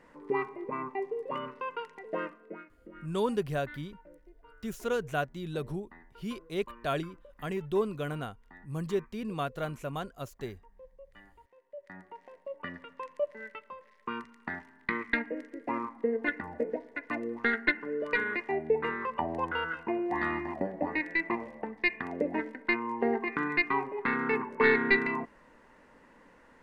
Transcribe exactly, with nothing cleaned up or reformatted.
नोंद घ्या की तिस्र जाती लघु ही एक टाळी आणि दोन गणना म्हणजे तीन मात्रांसमान असते.